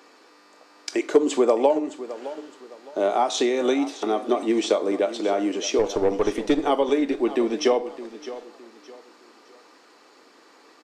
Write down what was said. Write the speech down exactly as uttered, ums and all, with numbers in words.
It comes with a long uh, R C A lead, and I've not used that lead actually, I use a shorter one, but if it didn't have a lead it would do the job.